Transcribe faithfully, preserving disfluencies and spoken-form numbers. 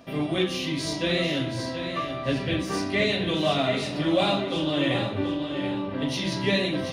for which she stands has been scandalized throughout the land, and she's getting